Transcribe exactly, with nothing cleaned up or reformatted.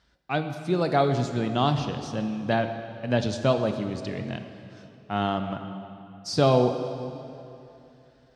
I feel like I was just really nauseous, and that and that just felt like he was doing that. Um, so